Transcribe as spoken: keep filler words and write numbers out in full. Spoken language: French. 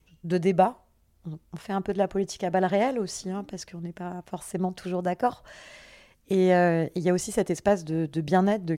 de débat. On, on fait un peu de la politique à balles réelles aussi, hein, parce qu'on n'est pas forcément toujours d'accord. Et il euh, y a aussi cet espace de, de bien-être, de